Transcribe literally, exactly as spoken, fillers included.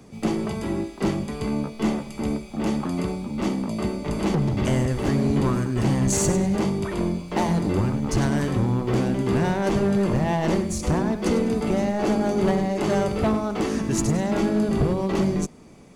Everyone has said at one time or another that it's time to get a leg up on this terrible